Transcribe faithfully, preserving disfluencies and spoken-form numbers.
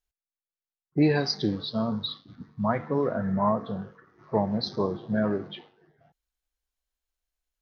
He has two sons, Michael and Martin, from his first marriage.